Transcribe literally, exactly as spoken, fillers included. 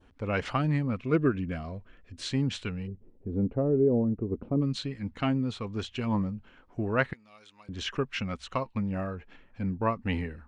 That I find him at liberty now, it seems to me, is entirely owing to the clemency and kindness of this gentleman who recognized my description at Scotland Yard and brought me here.